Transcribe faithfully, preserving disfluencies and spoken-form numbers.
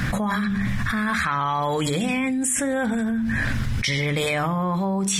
花好颜色，直流